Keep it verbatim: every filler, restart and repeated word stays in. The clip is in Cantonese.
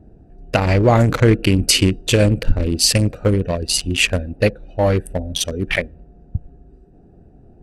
大灣區建設將提升區內市場的開放水平